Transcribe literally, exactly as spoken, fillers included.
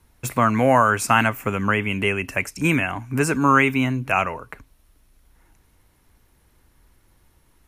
To learn more or sign up for the Moravian Daily Text email, visit moravian dot org.